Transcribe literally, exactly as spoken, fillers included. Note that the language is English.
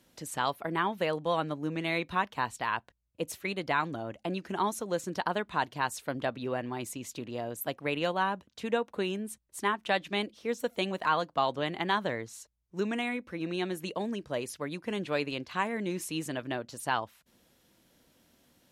to Self are now available on the Luminary podcast app. It's free to download, and you can also listen to other podcasts from W N Y C Studios like Radiolab, Two Dope Queens, Snap Judgment, Here's the Thing with Alec Baldwin, and others. Luminary Premium is the only place where you can enjoy the entire new season of Note to Self.